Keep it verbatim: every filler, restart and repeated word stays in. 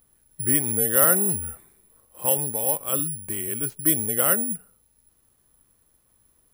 Bindegæren, han var aldeles bindegæren.